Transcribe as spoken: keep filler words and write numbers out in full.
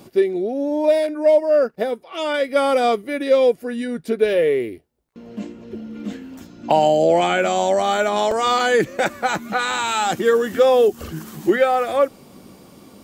thing Land Rover, have I got a video for you today. All right, all right, all right. Here we go. We got to